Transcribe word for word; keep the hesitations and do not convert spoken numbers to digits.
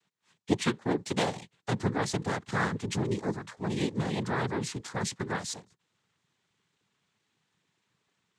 It took work today, and Progressive brought pride to join the over twenty-eight million drivers who trust Progressive.